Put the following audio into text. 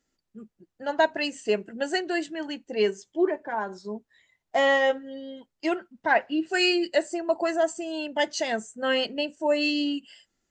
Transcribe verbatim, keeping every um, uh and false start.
não dá para ir sempre, mas em dois mil e treze, por acaso, um, eu, pá, e foi assim uma coisa assim by chance, não é? Nem foi